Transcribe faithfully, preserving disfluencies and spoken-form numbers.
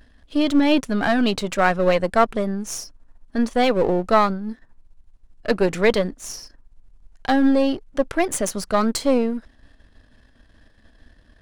He had made them only to drive away the goblins, and they were all gone. A good riddance. Only the princess was gone too.